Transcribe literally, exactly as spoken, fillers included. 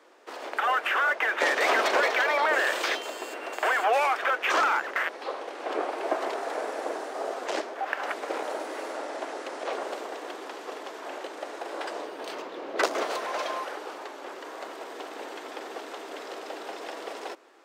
Our track is hit. It can break any minute. We've lost the track.